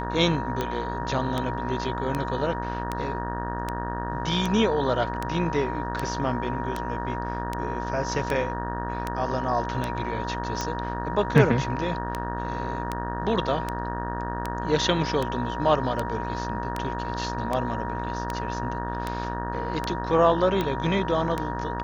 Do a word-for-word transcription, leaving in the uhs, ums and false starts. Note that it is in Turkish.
en böyle canlanabilecek örnek olarak e, dini olarak, din de kısmen benim gözüme bir e, felsefe alanı altına giriyor açıkçası. E, bakıyorum şimdi e, burada yaşamış olduğumuz Marmara bölgesinde, Türkiye içerisinde Marmara bölgesi içerisinde e, etik kurallarıyla Güneydoğu Anadolu,